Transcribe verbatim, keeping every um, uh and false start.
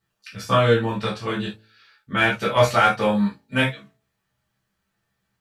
Ezt nagyon jól mondtad, hogy mert azt látom, ne,